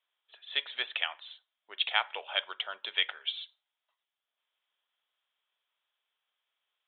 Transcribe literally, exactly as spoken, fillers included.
six viscounts, which capital had returned to vicars.